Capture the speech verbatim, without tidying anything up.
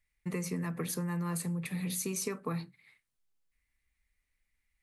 Si una persona no hace mucho ejercicio, pues